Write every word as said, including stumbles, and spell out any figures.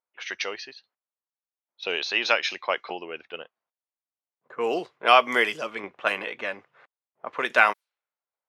extra choices. So it seems actually quite cool the way they've done it. Cool. I'm really loving playing it again. I put it down